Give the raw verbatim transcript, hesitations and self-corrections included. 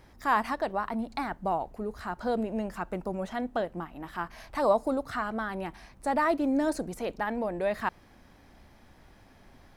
ค่ะถ้าเกิดว่าอันนี้แอบบอกคุณลูกค้าเพิ่มนิดนึงค่ะเป็นโปรโมชั่นเปิดใหม่นะคะถ้าเกิดว่าคุณลูกค้ามาเนี่ยจะได้ดินเนอร์สุดพิเศษด้านบนด้วยค่ะ